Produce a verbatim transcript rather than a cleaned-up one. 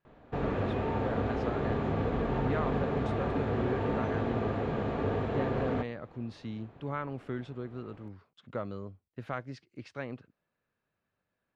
Altså, at i hvert fald den største hurdle, der er lige nu, det er det der med at kunne sige, du har nogle følelser, du ikke ved, at du skal gøre med. Det er faktisk ekstremt